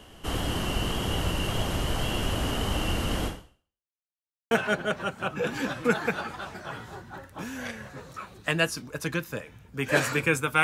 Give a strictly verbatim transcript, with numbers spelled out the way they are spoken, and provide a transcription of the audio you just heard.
And that's that's a good thing, because because the fact